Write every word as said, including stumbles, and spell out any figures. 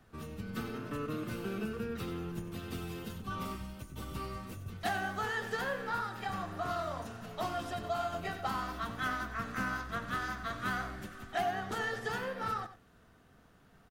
Heureusement qu'en forme, on ne se drogue pas.